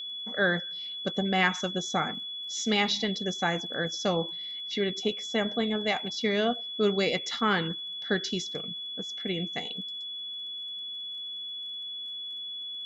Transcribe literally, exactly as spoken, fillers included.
Earth with the mass of the sun, smashed into the size of Earth. So if you were to take sampling of that material, it would weigh a ton per teaspoon. That's pretty insane.